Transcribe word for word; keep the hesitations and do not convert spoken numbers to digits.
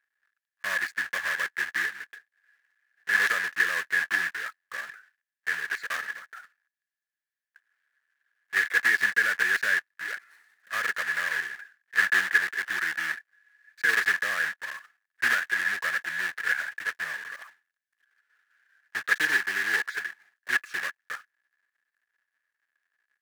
Aavistin pahaa, vaikken tiennyt. En osannut vielä oikein tunteakaan. En edes arvata. Ehkä tiesin pelätä ja säikkyä. Arka minä olin. En tunkenut eturiviin. Seurasin taaempaa. Hymähtelin mukana, kun muut rähähtivät nauraa. Mutta suru tuli luokseni, kutsuvatta.